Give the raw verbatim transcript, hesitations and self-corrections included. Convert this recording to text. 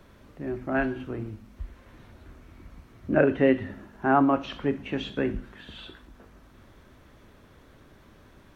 Dear friends, we noted how much Scripture speaks